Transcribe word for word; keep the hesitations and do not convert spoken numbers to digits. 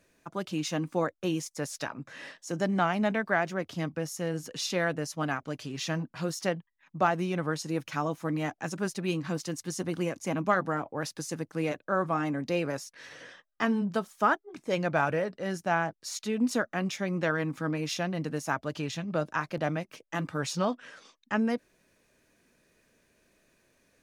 application for a system. So the nine undergraduate campuses share this one application hosted by the University of California, as opposed to being hosted specifically at Santa Barbara or specifically at Irvine or Davis. And the fun thing about it is that students are entering their information into this application, both academic and personal, and they